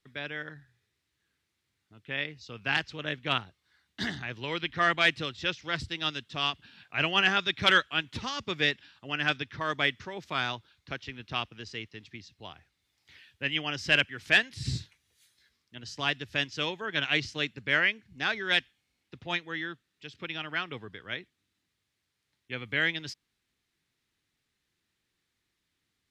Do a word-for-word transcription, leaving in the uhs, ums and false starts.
better. Okay, so that's what I've got. I've lowered the carbide till it's just resting on the top. I don't want to have the cutter on top of it. I want to have the carbide profile touching the top of this eighth inch piece of ply. Then you want to set up your fence. I'm going to slide the fence over. I'm going to isolate the bearing. Now you're at the point where you're just putting on a round over bit, right? You have a bearing in the